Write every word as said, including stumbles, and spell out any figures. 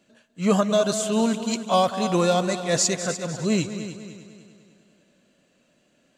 یوحنا رسول کی آخری رویا میں کیسے ختم ہوئی؟